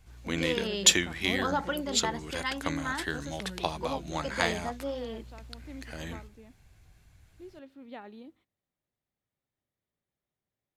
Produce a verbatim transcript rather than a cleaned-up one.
We needed two here, so we would have to come out here and multiply by one half. Okay.